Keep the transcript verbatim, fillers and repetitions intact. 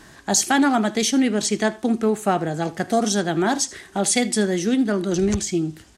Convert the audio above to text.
Es fan a la mateixa Universitat Pompeu Fabra del catorze de març al setze de juny del dos mil cinc.